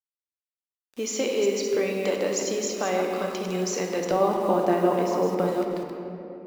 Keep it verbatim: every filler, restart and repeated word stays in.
He said he is praying that the ceasefire continues and the door for dialogue is opened.